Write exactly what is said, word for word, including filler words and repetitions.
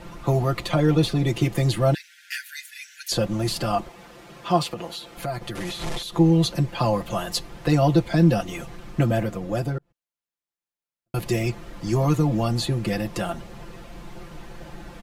who work tirelessly to keep things running, everything would suddenly stop. Hospitals, factories, schools, and power plants, they all depend on you. No matter the weather of day, you're the ones who get it done.